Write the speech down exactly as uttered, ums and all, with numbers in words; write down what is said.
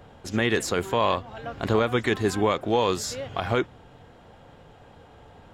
has made it so far, and however good his work was, I hope